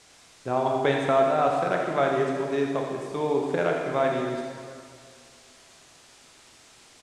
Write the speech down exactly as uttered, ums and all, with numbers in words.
Dá uma pensada, ah, será que vale responder tal pessoa? Será que vale isso?